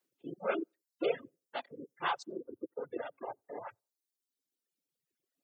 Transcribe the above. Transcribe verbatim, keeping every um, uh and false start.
He wrote them that he passed over before they are brought forth.